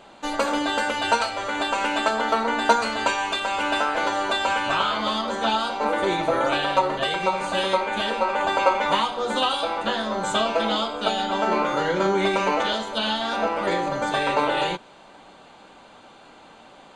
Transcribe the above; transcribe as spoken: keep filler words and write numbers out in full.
Mama's got the fever and baby's sick too. Papa's uptown soaking up that old crew. He's just out of prison city.